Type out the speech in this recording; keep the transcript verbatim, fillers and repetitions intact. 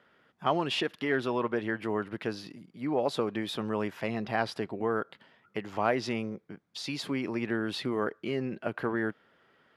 I want to shift gears a little bit here, George, because you also do some really fantastic work advising C suite leaders who are in a career